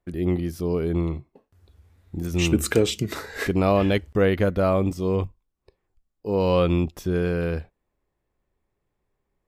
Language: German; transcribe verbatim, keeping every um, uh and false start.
irgendwie so in, in diesem Schwitzkasten. Genau, Neckbreaker da und so. Und äh,